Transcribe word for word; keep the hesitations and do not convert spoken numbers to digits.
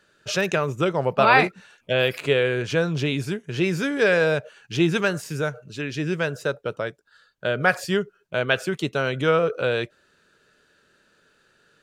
prochain candidat qu'on va parler, ouais. euh, que jeune Jésus. Jésus, euh, Jésus vingt-six ans. Jésus vingt-sept peut-être. Euh, Mathieu, euh, Mathieu qui est un gars euh,